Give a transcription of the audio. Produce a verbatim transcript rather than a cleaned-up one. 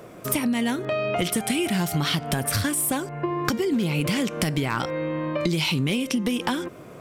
تعملها لتطهيرها في محطات خاصة قبل ما يعيدها للطبيعة لحماية البيئة